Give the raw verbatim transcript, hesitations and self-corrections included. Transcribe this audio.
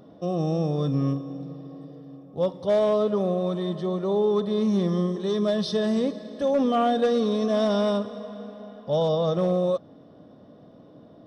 وقالوا لجلودهم لم شهدتم علينا قالوا